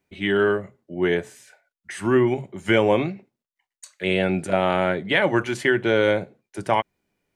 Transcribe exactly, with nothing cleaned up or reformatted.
here with Drew Willem, and uh, yeah, we're just here to to talk